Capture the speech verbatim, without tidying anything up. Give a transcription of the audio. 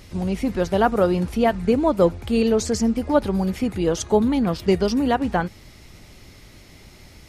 municipios de la provincia, de modo que los sesenta y cuatro municipios con menos de dos mil habitantes